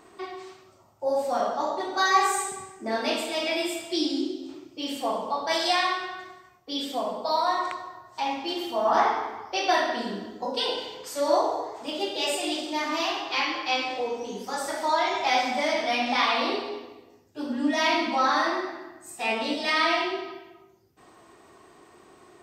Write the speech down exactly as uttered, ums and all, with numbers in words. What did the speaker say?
O for octopus. Now next letter is P. P for papaya, P for pot and P for paper P. Okay. So देखिए कैसे लिखना है M N O P. First of all, touch the red line to blue line. One standing line,